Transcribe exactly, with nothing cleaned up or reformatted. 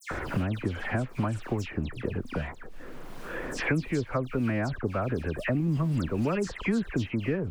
and I'd give half my fortune to get it back. Cynthia's husband may ask about it at any moment, and what excuse can she give?